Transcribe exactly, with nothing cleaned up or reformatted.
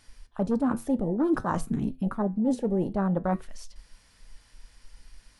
I did not sleep a wink last night and cried miserably down to breakfast.